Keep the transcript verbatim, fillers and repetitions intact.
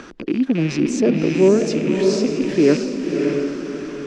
Even as he said the words, he grew sick with fear.